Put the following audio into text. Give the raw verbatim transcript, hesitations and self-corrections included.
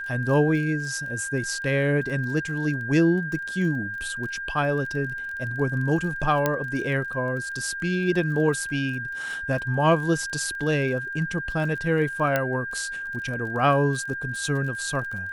And always, as they stared and literally willed the cubes which piloted and were the motive power of the air cars to speed and more speed, that marvelous display of interplanetary fireworks which had aroused the concern of Sarka